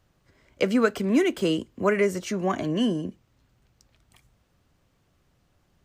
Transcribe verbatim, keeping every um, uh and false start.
If you would communicate what it is that you want and need,